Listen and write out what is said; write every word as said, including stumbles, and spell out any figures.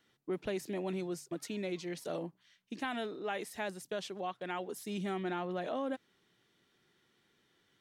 replacement when he was a teenager. So he kind of like has a special walk, and I would see him and I was like, oh, that.